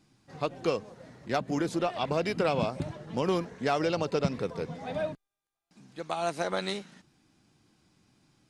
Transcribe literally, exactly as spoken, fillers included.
हक्क यापुढे सुद्धा अबाधित राहावा म्हणून यावेळेला मतदान करतात. बाळासाहेबांनी